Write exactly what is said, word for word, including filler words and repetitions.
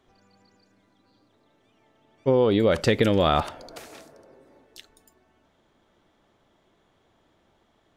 Oh, you are taking a while.